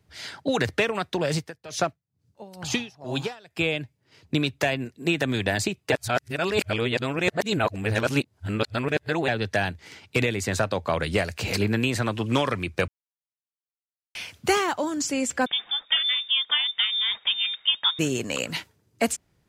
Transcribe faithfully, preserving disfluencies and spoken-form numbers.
Uudet perunat tulee sitten tuossa syyskuun jälkeen. Nimittäin niitä myydään sitten. Käytetään edellisen satokauden jälkeen. Eli ne niin sanotut normiperunat. Tämä on siis... Kat- Tiiniin. Et